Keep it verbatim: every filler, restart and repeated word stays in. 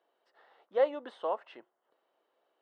E a Ubisoft